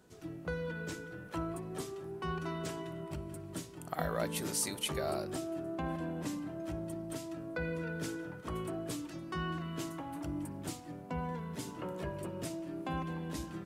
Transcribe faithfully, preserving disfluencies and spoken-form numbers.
Alright, Raichu, let's see what you got.